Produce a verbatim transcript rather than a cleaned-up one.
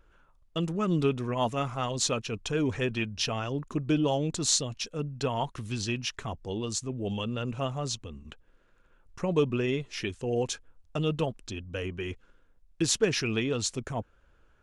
and wondered rather how such a tow-headed child could belong to such a dark-visaged couple as the woman and her husband. Probably, she thought, an adopted baby, especially as the couple